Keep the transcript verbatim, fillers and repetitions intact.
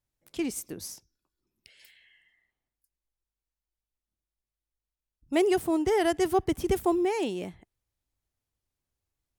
Kristus. Men jag funderade, vad betyder för mig?